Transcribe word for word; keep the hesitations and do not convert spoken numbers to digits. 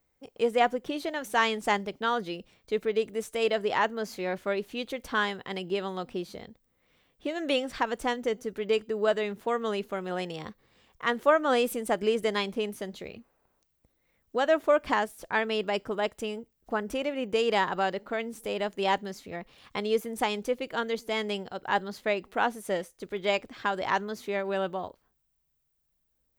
is the application of science and technology to predict the state of the atmosphere for a future time and a given location. Human beings have attempted to predict the weather informally for millennia, and formally since at least the nineteenth century. Weather forecasts are made by collecting quantitative data about the current state of the atmosphere and using scientific understanding of atmospheric processes to project how the atmosphere will evolve.